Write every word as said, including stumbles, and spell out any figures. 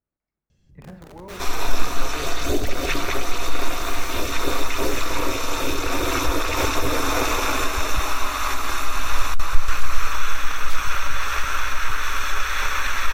It has a world.